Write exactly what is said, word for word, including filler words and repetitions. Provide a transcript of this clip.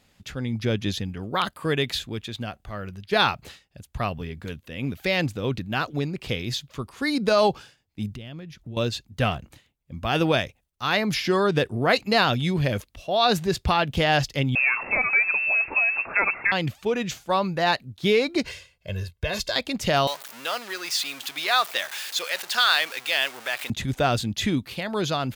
turning judges into rock critics, which is not part of the job. That's probably a good thing. The fans, though, did not win the case. For Creed, though, the damage was done. And by the way, I am sure that right now you have paused this podcast and you find footage from that gig. And as best I can tell, none really seems to be out there. So at the time, again, we're back in two thousand two, cameras on